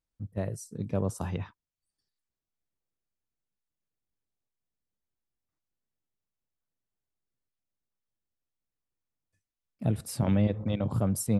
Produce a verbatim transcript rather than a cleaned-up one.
ممتاز، إجابة صحيحة. ألف وتسعمية اتنين وخمسين.